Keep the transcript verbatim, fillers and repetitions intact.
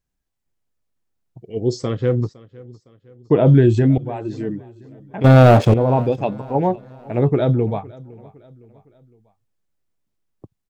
بص انا شايف بس باكل قبل الجيم وبعد الجيم. انا عشان انا بلعب دلوقتي على الضخامه، انا باكل قبل وبعد.